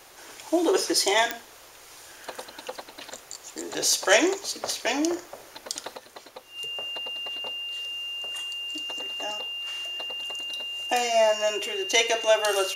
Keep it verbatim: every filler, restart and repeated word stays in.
hold it with this hand through this spring. See the spring there? There we go. And then through the take-up lever, let's